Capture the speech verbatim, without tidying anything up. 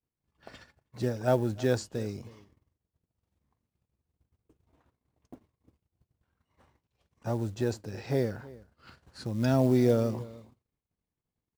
Yeah, that was just a that was just a hair. So now we uh